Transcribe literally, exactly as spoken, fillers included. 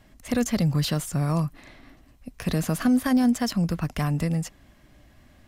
새로 차린 곳이었어요. 그래서 삼, 사 년 차 정도밖에 안 되는